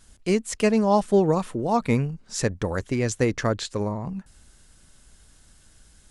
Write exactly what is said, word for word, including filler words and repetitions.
"It's getting awful rough walking," said Dorothy as they trudged along.